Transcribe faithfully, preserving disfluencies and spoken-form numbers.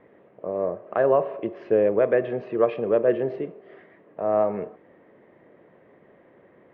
Uh, I L O F, it's a web agency, Russian web agency. Um,